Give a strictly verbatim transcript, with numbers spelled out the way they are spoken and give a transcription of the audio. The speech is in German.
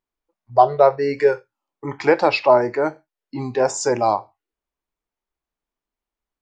Wanderwege und Klettersteige in der Sella.